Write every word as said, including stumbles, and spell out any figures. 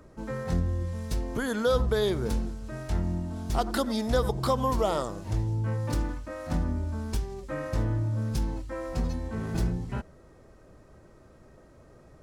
Pretty little baby, how come you never come around?